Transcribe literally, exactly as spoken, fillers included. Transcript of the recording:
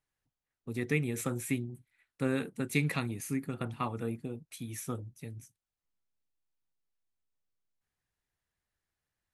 我觉得对你的身心的的健康也是一个很好的一个提升，这样子。